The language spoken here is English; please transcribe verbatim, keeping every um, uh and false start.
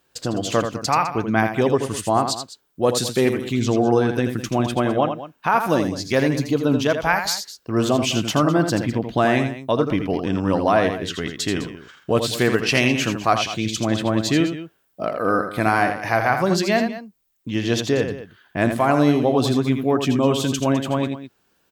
And we'll start at the top with Matt Gilbert's response. What's his favorite Kings of the World thing for twenty twenty-one? Halflings, getting to give them jetpacks, the resumption of tournaments, and people playing other people in real life is great too. What's his favorite change from Clash of Kings twenty twenty-two? Uh, or can I have halflings again? You just did. And finally, what was he looking forward to most in twenty twenty?